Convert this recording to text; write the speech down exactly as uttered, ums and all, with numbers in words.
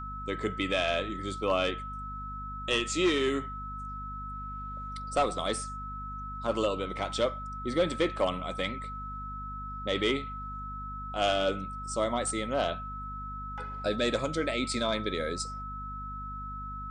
that could be there. You could just be like, it's you. So that was nice. Had a little bit of a catch-up. He's going to VidCon, I think. Maybe. Um, so I might see him there. I've made one hundred eighty-nine videos.